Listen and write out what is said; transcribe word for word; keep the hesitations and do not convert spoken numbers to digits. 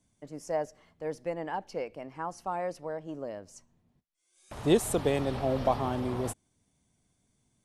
who says there's been an uptick in house fires where he lives. This abandoned home behind me was